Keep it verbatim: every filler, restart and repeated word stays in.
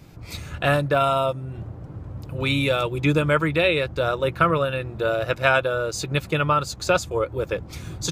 And um, we uh, we do them every day at uh, Lake Cumberland, and uh, have had a significant amount of success for it with it. So